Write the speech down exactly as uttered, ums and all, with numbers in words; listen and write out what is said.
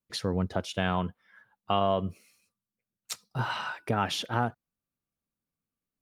for one touchdown. Um, ah, gosh, I